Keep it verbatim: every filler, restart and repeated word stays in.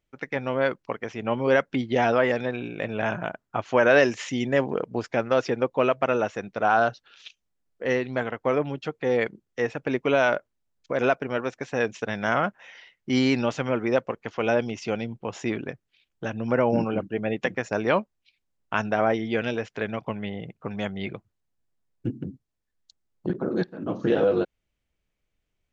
Fíjate que no me, porque si no me hubiera pillado allá en el, en la, afuera del cine, bu- buscando, haciendo cola para las entradas. Eh, me recuerdo mucho que esa película fue la primera vez que se estrenaba y no se me olvida porque fue la de Misión Imposible, la número uno, la primerita que salió. Andaba ahí yo en el estreno con mi, con mi amigo. Yo creo que esta no fui a verla.